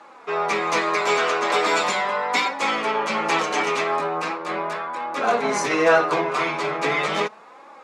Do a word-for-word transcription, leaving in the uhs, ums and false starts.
La misère a compris.